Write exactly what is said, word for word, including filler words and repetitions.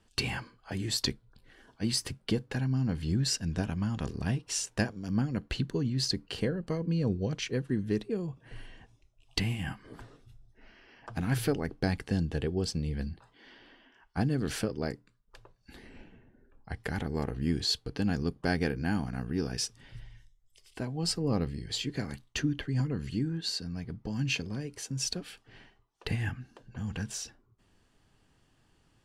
Damn, I used to I used to get that amount of views and that amount of likes. That amount of people used to care about me and watch every video. Damn. And I felt like back then that it wasn't even, I never felt like I got a lot of views. But then I look back at it now and I realized that was a lot of views. You got like two, three hundred views and like a bunch of likes and stuff. Damn, no, that's